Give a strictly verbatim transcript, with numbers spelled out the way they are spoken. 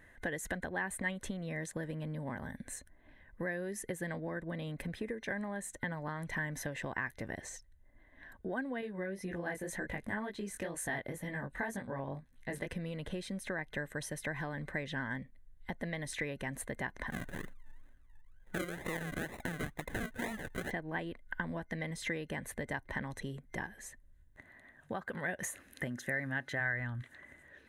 but has spent the last nineteen years living in New Orleans. Rose is an award-winning computer journalist and a longtime social activist. One way Rose utilizes her technology skill set is in her present role as the communications director for Sister Helen Prejean at the Ministry Against the Death Penalty. Shed light on what the Ministry Against the Death Penalty does. Welcome, Rose. Thanks very much, Ariane.